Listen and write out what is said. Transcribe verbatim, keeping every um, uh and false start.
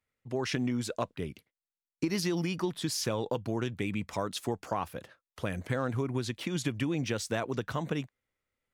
Abortion News Update. It is illegal to sell aborted baby parts for profit. Planned Parenthood was accused of doing just that with a company